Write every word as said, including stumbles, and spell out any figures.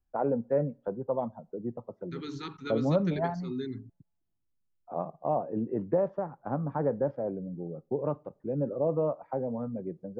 تتعلم تاني، فدي طبعا دي طاقه ده سلبيه. بالظبط ده بالظبط فالمهم اللي بيحصل يعني لنا. اه اه ال- الدافع اهم حاجه، الدافع اللي من جواك وارادتك، لان الاراده حاجه مهمه جدا. زي